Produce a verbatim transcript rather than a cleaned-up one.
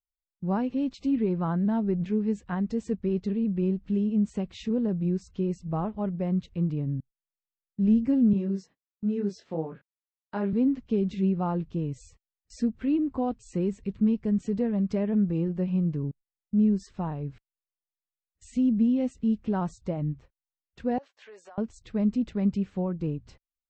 Y H D Revanna withdrew his anticipatory bail plea in sexual abuse case. Bar or bench. Indian legal news. News four. Arvind Kejriwal case. Supreme Court says it may consider interim bail. The Hindu. News five. C B S E Class tenth twelfth Results twenty twenty-four Date.